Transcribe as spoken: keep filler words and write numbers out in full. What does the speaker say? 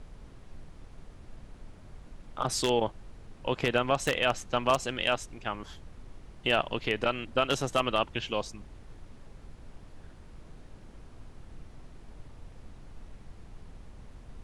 Ach so. Okay, dann war es der erste, dann war es im ersten Kampf. Ja, okay, dann, dann ist das damit abgeschlossen.